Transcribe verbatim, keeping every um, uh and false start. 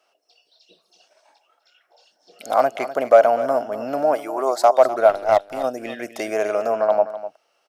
நானும் கிளிக் பண்ணி பார்க்குறேன். இன்னும் இன்னமும் இவ்வளோ சாப்பாடு கொடுக்குறானுங்க. அப்பயும் வந்து வில்வித்தை வீரர்கள் வந்து இன்னும் நம்ம